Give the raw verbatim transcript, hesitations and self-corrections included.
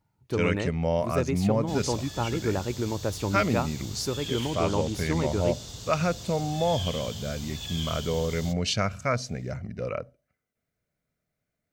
چرا که ما از ماده ساخته شده. همین ویروس که فضاپیماها و حتی ماه را در یک مدار مشخص نگه می‌دارد.